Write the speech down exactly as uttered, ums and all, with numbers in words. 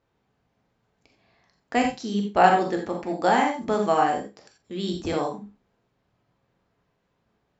какие породы попугаев бывают видео